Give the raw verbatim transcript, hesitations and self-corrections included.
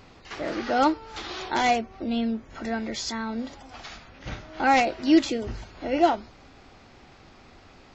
There we go. I named, put it under sound. Alright, YouTube. There we go.